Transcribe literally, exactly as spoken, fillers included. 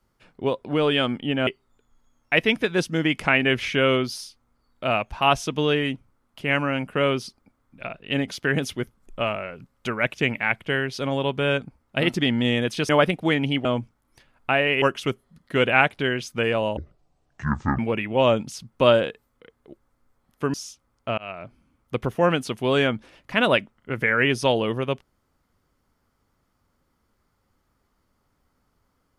Well, William, you know, I think that this movie kind of shows uh, possibly Cameron Crowe's uh, inexperience with uh, directing actors in a little bit. I hate to be mean. It's just, you know, I think when he you know, I works with good actors, they all give him what he wants. But for uh, the performance of William kind of like varies all over the